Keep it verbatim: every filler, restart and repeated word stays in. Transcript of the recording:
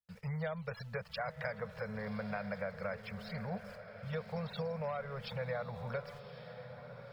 እኛም በስደት ጫካ ገብተን ነው የምናነጋግራችሁ ሲሉ የኮንሶ ነዋሪዎች ነን ያሉ ሁለት